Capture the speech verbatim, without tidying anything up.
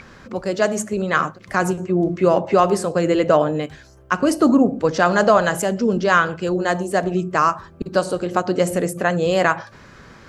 che è già discriminato, i casi più, più, più ovvi sono quelli delle donne. A questo gruppo, cioè una donna, si aggiunge anche una disabilità, piuttosto che il fatto di essere straniera,